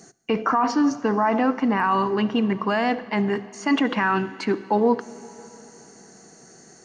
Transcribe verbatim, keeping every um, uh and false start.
It crosses the Rideau Canal linking the Glebe and the Centretown to Old